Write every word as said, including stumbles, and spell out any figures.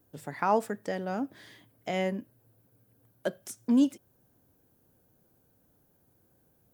een verhaal vertellen. En het niet